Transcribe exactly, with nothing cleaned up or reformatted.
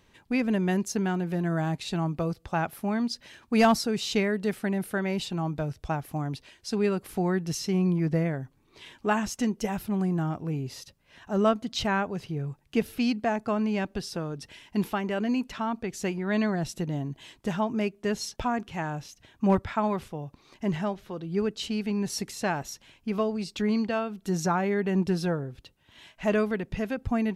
We have an immense amount of interaction on both platforms. We also share different information on both platforms, so we look forward to seeing you there. Last and definitely not least, I love to chat with you, give feedback on the episodes, and find out any topics that you're interested in to help make this podcast more powerful and helpful to you achieving the success you've always dreamed of, desired, and deserved. Head over to pivot point